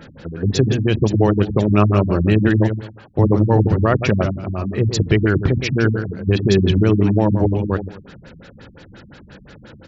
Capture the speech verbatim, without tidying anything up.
This isn't just a war that's going on over in Israel or the war with Russia. Um, it's a bigger picture. This is really more war with